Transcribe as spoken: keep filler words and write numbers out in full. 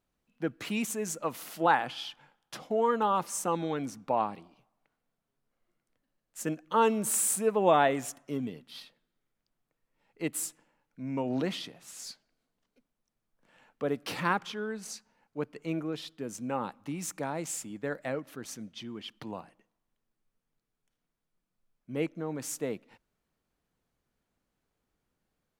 the pieces of flesh torn off someone's body. It's an uncivilized image. It's malicious. But it captures what the English does not. These guys see they're out for some Jewish blood. Make no mistake.